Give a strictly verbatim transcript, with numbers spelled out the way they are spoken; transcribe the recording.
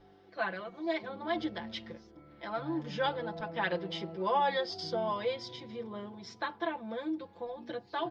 Claro, ela não é, ela não é didática. Ela não joga na tua cara do tipo, olha só, este vilão está tramando contra tal